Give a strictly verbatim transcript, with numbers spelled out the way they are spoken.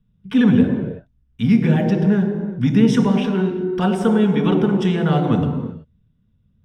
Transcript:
ഒരിക്കലുമില്ല. ഈ ഗാഡ്ജെറ്റിന് വിദേശ ഭാഷകൾ തത്സമയം വിവർത്തനം ചെയ്യാനാകുമെന്നോ?